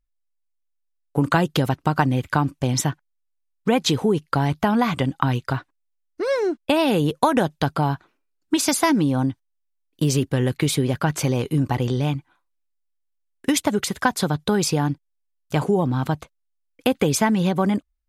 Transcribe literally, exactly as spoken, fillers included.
Kun kaikki ovat pakanneet kamppeensa, Reggie huikkaa, että on lähdön aika. Mm, ei, odottakaa. Missä Sammy on? Isipöllö kysyy ja katselee ympärilleen. Ystävykset katsovat toisiaan ja huomaavat, ettei Sammy-hevonen